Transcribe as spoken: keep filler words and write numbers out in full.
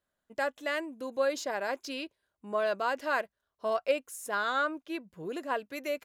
फ्रांटांतल्यान Dubai शाराची मळबाधार हो एक सामकी भूल घालपी देख